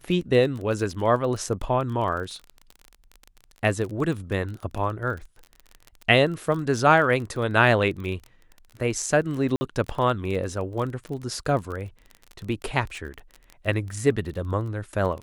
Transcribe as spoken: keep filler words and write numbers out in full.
feat then was as marvelous upon Mars as it would have been upon Earth. And from desiring to annihilate me, they suddenly looked upon me as a wonderful discovery to be captured and exhibited among their fellows.